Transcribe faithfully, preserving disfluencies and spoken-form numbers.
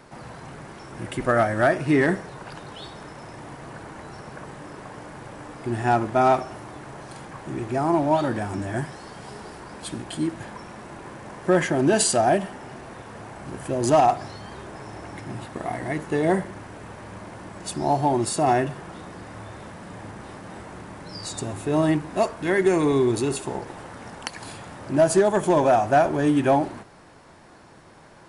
We'll keep our eye right here. Going to have about maybe a gallon of water down there. Just going to keep pressure on this side as it fills up. Keep our eye right there. Small hole in the side. Still filling. Oh, there it goes. It's full. And that's the overflow valve. That way you don't